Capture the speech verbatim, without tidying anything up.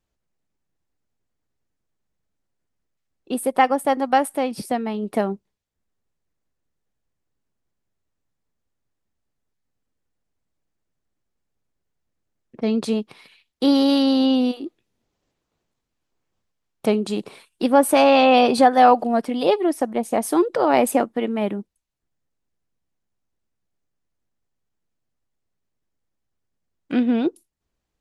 E você tá gostando bastante também, então. Entendi. E entendi. E você já leu algum outro livro sobre esse assunto ou esse é o primeiro? Uhum.